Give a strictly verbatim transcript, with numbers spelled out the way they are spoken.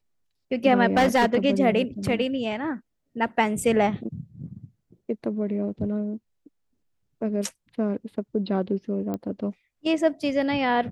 क्योंकि हमारे बढ़िया, पास फिर जादू तो की बढ़िया झड़ी होता ना। छड़ी नहीं है ना, ना पेंसिल है। कितना बढ़िया होता ना, अगर सा- सब कुछ जादू से हो जाता तो। ये सब चीजें ना यार